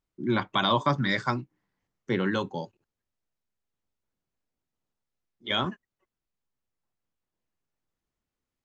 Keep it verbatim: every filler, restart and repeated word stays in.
las paradojas me dejan, pero loco, ¿ya?